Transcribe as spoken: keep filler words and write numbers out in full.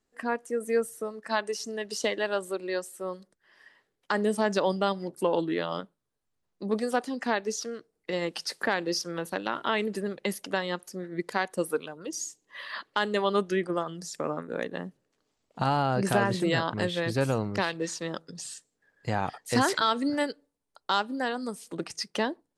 kart yazıyorsun, kardeşinle bir şeyler hazırlıyorsun. Anne sadece ondan mutlu oluyor. Bugün zaten kardeşim, e, küçük kardeşim mesela aynı bizim eskiden yaptığım gibi bir kart hazırlamış. Annem ona duygulanmış falan böyle. Aa, Güzeldi kardeşim ya, yapmış. Güzel evet. olmuş. Kardeşim yapmış. Ya Sen eski abinle abinle aran nasıldı küçükken?